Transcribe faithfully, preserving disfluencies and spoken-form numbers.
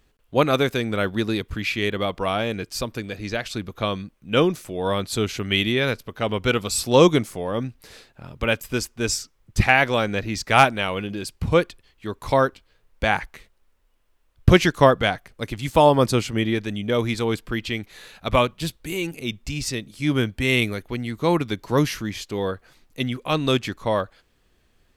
One other thing that I really appreciate about Brian, it's something that he's actually become known for on social media. It's become a bit of a slogan for him, uh, but it's this this tagline that he's got now, and it is "Put your cart back." Put your cart back. Like, if you follow him on social media, then you know he's always preaching about just being a decent human being. Like, when you go to the grocery store and you unload your car,